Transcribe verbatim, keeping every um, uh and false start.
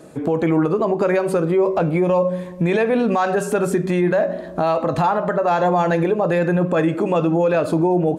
റിപ്പോർട്ടിലുള്ളത്. നമുക്കറിയാം Sergio Aguero നിലവിൽ Manchester സിറ്റിയുടെ പ്രധാനപ്പെട്ട താരമാണെങ്കിലും അദ്ദേഹത്തിന് പരിക്കും അതുപോലെ അസുഖവും